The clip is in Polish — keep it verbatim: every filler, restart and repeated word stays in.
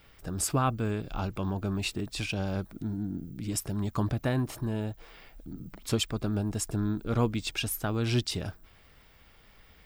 jestem słaby, albo mogę myśleć, że jestem niekompetentny, coś potem będę z tym robić przez całe życie.